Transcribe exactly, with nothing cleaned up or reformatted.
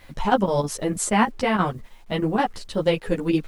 pebbles and sat down and wept till they could weep